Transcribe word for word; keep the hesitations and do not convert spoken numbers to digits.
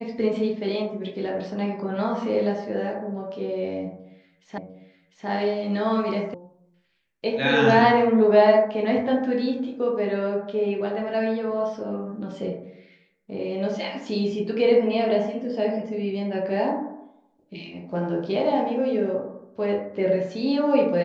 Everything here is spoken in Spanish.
experiencia diferente, porque la persona que conoce la ciudad como que sabe, no, mira, este, este Claro, lugar es un lugar que no es tan turístico, pero que igual de maravilloso, no sé. Eh, no sé, si, si tú quieres venir a Brasil, tú sabes que estoy viviendo acá. Eh, cuando quieras, amigo, yo pues, te recibo y podemos